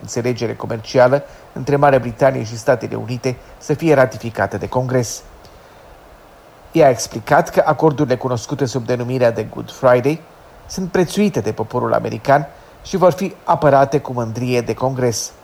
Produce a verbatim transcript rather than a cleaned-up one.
înțelegere comercială între Marea Britanie și Statele Unite să fie ratificată de Congres. Ea a explicat că acordurile cunoscute sub denumirea de Good Friday sunt prețuite de poporul american și vor fi apărate cu mândrie de Congres.